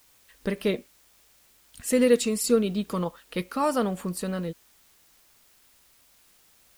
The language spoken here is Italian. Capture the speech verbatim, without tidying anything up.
Perché se le recensioni dicono che cosa non funziona nel